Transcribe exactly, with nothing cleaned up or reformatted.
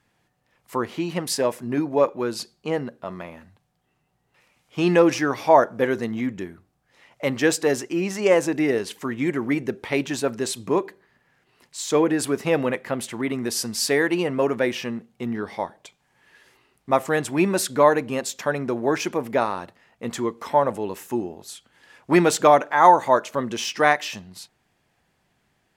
for he himself knew what was in a man. He knows your heart better than you do. And just as easy as it is for you to read the pages of this book, so it is with him when it comes to reading the sincerity and motivation in your heart. My friends, we must guard against turning the worship of God into a carnival of fools. We must guard our hearts from distractions